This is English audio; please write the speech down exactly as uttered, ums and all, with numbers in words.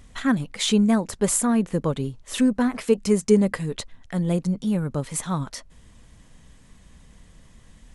Panic, she knelt beside the body, threw back Victor's dinner coat, and laid an ear above his heart.